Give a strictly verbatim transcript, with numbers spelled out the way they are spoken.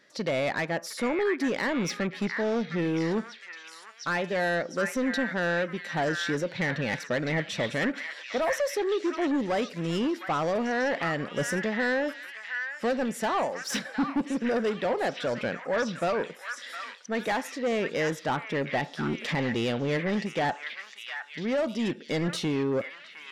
Today, I got so many D Ms from people who either listen to her because she is a parenting expert and they have children, but also so many people who, like me, follow her and listen to her for themselves, even though they don't have children, or both. So my guest today is Doctor Becky Kennedy, and we are going to get real deep into